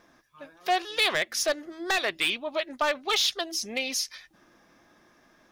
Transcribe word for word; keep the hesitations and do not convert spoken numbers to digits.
The lyrics and melody were written by Wishman's niece,